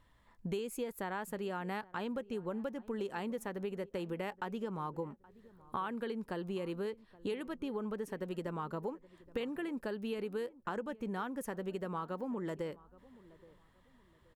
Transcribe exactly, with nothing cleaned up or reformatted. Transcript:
தேசிய சராசரியான ஐம்பத்தி ஒன்பது புள்ளி ஐந்து சதவிகிதத்தை விட அதிகமாகும். ஆண்களின் கல்வியறிவு எழுபத்தி ஒன்பது சதவிகிதமாகவும், பெண்களின் கல்வியறிவு அறுபத்தி நான்கு சதவிகிதமாகவும் உள்ளது.